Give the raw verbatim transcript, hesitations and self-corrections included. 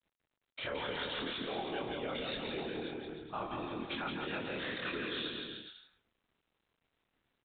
A fydd yn canu ar eich clust.